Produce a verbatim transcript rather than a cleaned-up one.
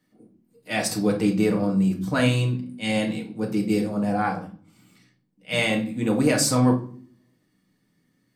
as to what they did on the plane and what they did on that island. And, you know, we have some